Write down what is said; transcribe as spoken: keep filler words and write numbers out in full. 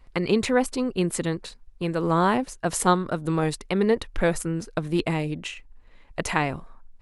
an interesting incident in the lives of some of the most eminent persons of the age, a tale